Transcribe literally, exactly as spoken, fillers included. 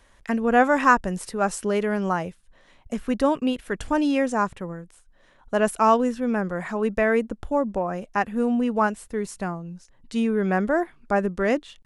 And whatever happens to us later in life, if we don't meet for twenty years afterwards, let us always remember how we buried the poor boy at whom we once threw stones. Do you remember? By the bridge?